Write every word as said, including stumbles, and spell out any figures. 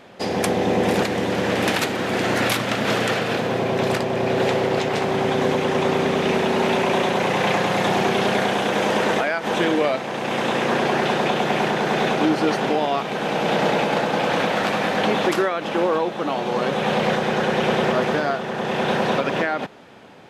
I have to uh, use this block. Keep the garage door open all the way, like that, or the cab.